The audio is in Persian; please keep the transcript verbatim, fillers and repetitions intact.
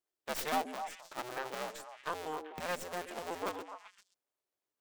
بسیار خوش، کاملا درست. اما پرزیدنت اوباما